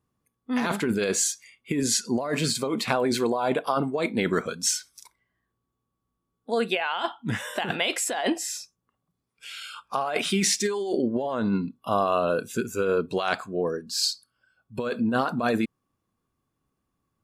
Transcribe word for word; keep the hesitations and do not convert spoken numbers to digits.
Mm. After this, his largest vote tallies relied on white neighborhoods. Well, yeah, that makes sense. Uh, he still won uh, the, the black wards, but not by the